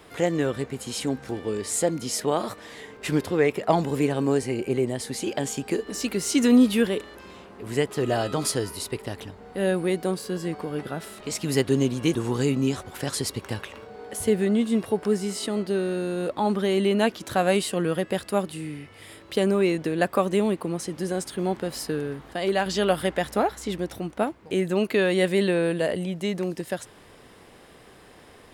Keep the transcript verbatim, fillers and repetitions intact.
Pleine répétition pour euh, samedi soir. Je me trouve avec Ambre Villermoz et Elena Soucy, ainsi que... Ainsi que Sidonie Duré. Vous êtes la danseuse du spectacle. euh, Oui, danseuse et chorégraphe. Qu'est-ce qui vous a donné l'idée de vous réunir pour faire ce spectacle ? C'est venu d'une proposition de Ambre et Elena qui travaillent sur le répertoire du piano et de l'accordéon et comment ces deux instruments peuvent se... enfin, élargir leur répertoire, si je ne me trompe pas. Et donc, euh, il y avait le, la, l'idée donc, de faire